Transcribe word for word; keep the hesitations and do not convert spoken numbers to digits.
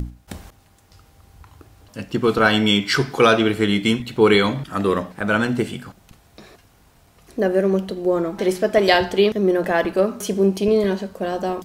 È tipo tra i miei cioccolati preferiti, tipo Oreo. Adoro, è veramente figo. Davvero molto buono. Rispetto agli altri è meno carico. Questi puntini nella cioccolata